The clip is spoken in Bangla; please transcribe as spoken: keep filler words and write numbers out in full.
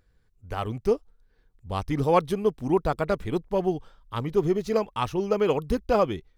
দারুণ তো! বাতিল হওয়ার জন্য পুরো টাকাটা ফেরত পাবো। আমি তো ভেবেছিলাম আসল দামের অর্ধেকটা হবে।